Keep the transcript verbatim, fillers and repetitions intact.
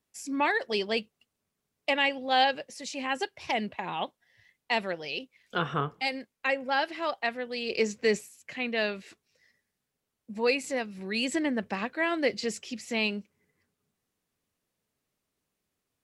smartly. Like, and I love, so she has a pen pal, Everly. Uh-huh. And I love how Everly is this kind of voice of reason in the background that just keeps saying,